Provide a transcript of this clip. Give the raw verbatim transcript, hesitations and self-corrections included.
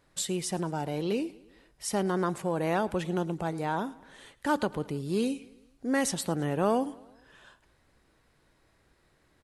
σε ένα βαρέλι, σε έναν αμφορέα όπως γινόταν παλιά, κάτω από τη γη, μέσα στο νερό.